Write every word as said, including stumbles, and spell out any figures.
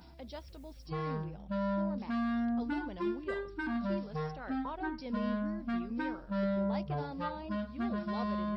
adjustable steering wheel, floor mats, aluminum wheels, keyless start, auto-dimming rear view mirror. If you like it online, you'll love it in